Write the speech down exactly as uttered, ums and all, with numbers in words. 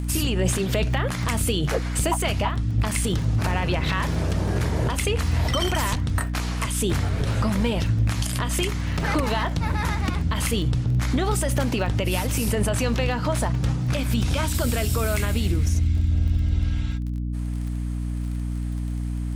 Si desinfecta, así. Se seca, así. Para viajar, así. Comprar, así. Comer, así. Jugar, así. Nuevo cesto antibacterial sin sensación pegajosa. Eficaz contra el coronavirus.